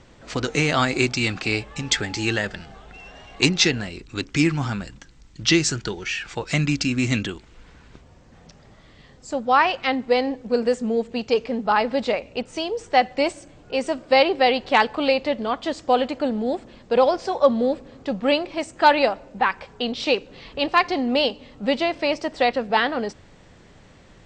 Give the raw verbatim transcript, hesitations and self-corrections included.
for the A I A D M K in twenty eleven. In Chennai with Peer Mohammed, J. Santosh for N D T V Hindu. So why and when will this move be taken by Vijay? It seems that this is a very, very calculated, not just political move, but also a move to bring his career back in shape. In fact, in May, Vijay faced a threat of ban on his